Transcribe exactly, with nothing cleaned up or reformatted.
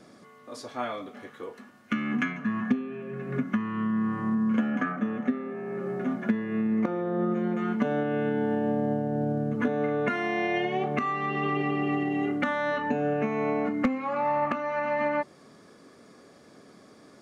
That's a Highlander pickup.